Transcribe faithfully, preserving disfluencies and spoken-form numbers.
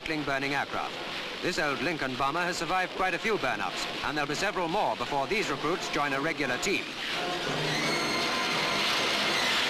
burning aircraft. This old Lincoln bomber has survived quite a few burn-ups, and there'll be several more before these recruits join a regular team.